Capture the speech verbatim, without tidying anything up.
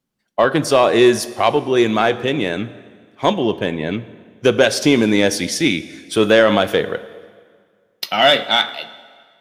Arkansas is probably, in my opinion, humble opinion, the best team in the S E C. So they're my favorite. All right. I,